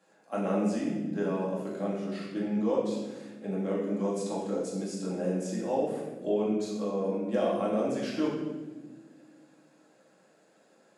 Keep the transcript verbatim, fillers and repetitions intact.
Anansi, der afrikanische Spinnengott, in American Gods taucht er als Mister Nancy auf und ähm, ja, Anansi stirbt